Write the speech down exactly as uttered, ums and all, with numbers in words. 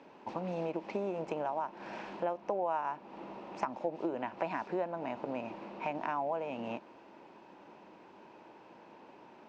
ก็มีมีทุกที่จริงๆแล้วอ่ะแล้วตัวสังคมอื่นอ่ะไปหาเพื่อนบ้างไหมคุณเมย์แฮงเอาท์อะไรอย่างงี้